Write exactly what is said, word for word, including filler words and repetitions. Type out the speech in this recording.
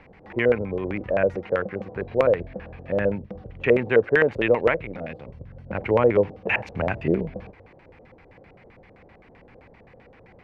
appear in the movie as the characters that they play, and change their appearance so you don't recognize them. After a while, you go, "That's Matthew?"